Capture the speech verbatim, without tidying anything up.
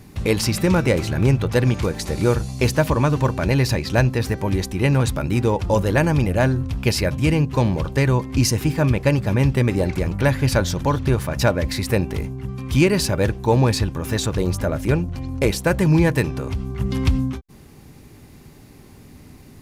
El sistema de aislamiento térmico exterior está formado por paneles aislantes de poliestireno expandido o de lana mineral que se adhieren con mortero y se fijan mecánicamente mediante anclajes al soporte o fachada existente. ¿Quieres saber cómo es el proceso de instalación? Estate muy atento.